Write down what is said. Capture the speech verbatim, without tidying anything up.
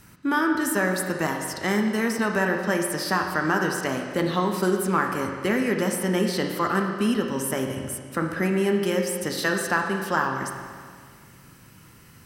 Mom deserves the best, and there's no better place to shop for Mother's Day than Whole Foods Market. They're your destination for unbeatable savings, from premium gifts to show-stopping flowers.